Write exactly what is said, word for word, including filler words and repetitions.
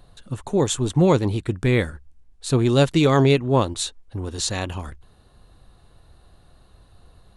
of course, was more than he could bear, so he left the army at once and with a sad heart.